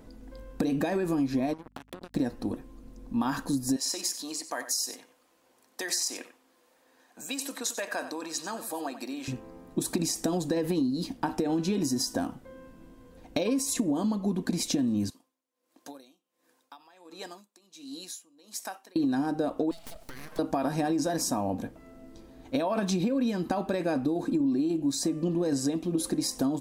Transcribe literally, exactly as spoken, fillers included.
Pregai o Evangelho a toda criatura. Marcos dezesseis, quinze, parte C. Terceiro, visto que os pecadores não vão à igreja, os cristãos devem ir até onde eles estão. É esse o âmago do cristianismo. Porém, a maioria não entende isso, nem está treinada ou equipada para realizar essa obra. É hora de reorientar o pregador e o leigo segundo o exemplo dos cristãos